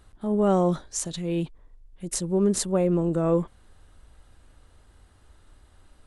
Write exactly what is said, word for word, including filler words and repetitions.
"Oh well," said he, "it's a woman's way, Mungo."